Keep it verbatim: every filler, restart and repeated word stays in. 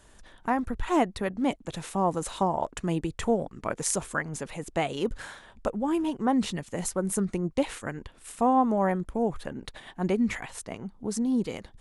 I am prepared to admit that a father's heart may be torn by the sufferings of his babe, but why make mention of this when something different, far more important and interesting, was needed?